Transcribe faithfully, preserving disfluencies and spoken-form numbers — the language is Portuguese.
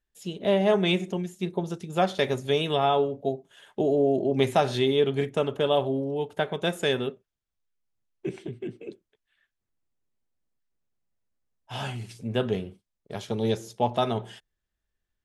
Sim, é realmente estou me sentindo como os antigos astecas. Vem lá o, o, o, o mensageiro gritando pela rua o que está acontecendo. Ai, ainda bem. Eu acho que eu não ia suportar, não.